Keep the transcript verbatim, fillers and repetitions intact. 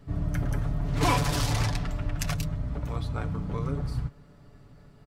More sniper bullets.